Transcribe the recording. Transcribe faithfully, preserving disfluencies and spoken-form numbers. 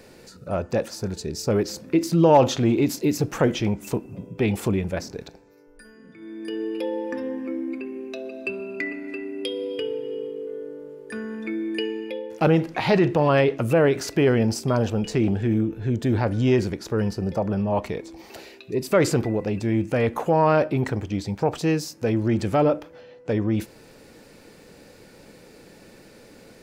uh, debt facilities. So it's it's largely it's it's approaching fu being fully invested. I mean, headed by a very experienced management team who, who do have years of experience in the Dublin market. It's very simple what they do. They acquire income-producing properties, they redevelop, they re